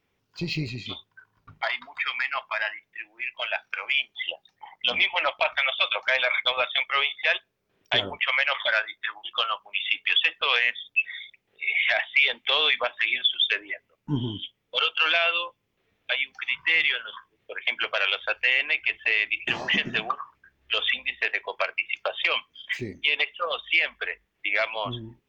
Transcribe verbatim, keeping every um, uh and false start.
Sí, sí, sí, sí. Hay mucho menos para distribuir con las provincias. Lo mismo nos pasa a nosotros, cae la recaudación provincial, hay claro. mucho menos para distribuir con los municipios. Esto es eh, así en todo y va a seguir sucediendo. Uh-huh. Por otro lado, hay un criterio, por ejemplo, para los A T N, que se distribuye según los índices de coparticipación. Sí. Y en esto siempre, digamos, uh-huh.